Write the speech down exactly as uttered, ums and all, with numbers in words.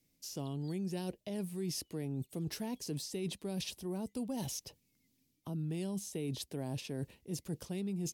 Song rings out every spring from tracts of sagebrush throughout the West. A male sage thrasher is proclaiming his